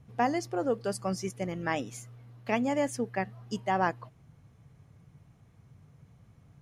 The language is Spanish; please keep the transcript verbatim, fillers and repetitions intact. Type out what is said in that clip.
Tales productos consisten en maíz, caña de azúcar y tabaco.